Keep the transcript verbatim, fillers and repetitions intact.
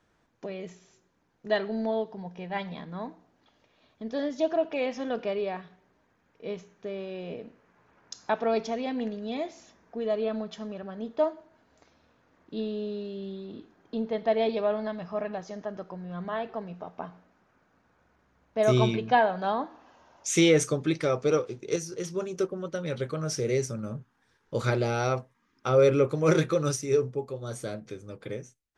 pues de algún modo como que daña, ¿no? Entonces yo creo que eso es lo que haría. Este, aprovecharía mi niñez, cuidaría mucho a mi hermanito y intentaría llevar una mejor relación tanto con mi mamá y con mi papá. Pero Sí, complicado, ¿no? sí, es complicado, pero es, es bonito como también reconocer eso, ¿no? Ojalá haberlo como reconocido un poco más antes, ¿no crees?